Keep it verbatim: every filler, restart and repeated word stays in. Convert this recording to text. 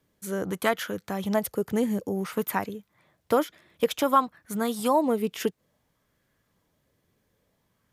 з дитячої та юнацької книги у Швейцарії. Тож, якщо вам знайоме відчуття